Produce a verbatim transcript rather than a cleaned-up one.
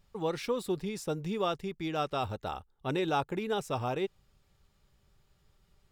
વર્ષો સુધી સંધિવાથી પીડાતા હતા અને લાકડીના સહારે